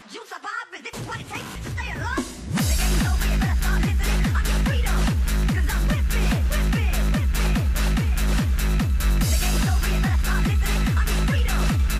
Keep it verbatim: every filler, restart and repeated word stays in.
You survive, but this is what it takes to stay alive. The game's over, you better start listening. I'm your freedom, cause I'm whipping, whipping, whipping, whipping. The game's over, you better start listening. I'm your freedom.